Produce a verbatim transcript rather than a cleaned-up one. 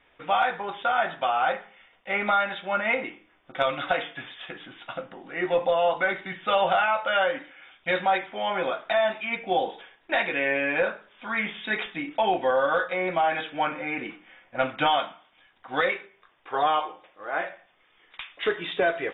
Divide both sides by a minus one eighty. Look how nice this is. It's unbelievable. It makes me so happy. Here's my formula. N equals negative three sixty over a minus one eighty. And I'm done. Great problem, all right? Tricky step here.